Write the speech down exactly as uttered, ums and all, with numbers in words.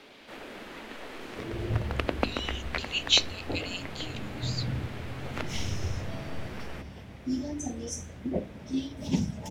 Отлично ориентируюсь.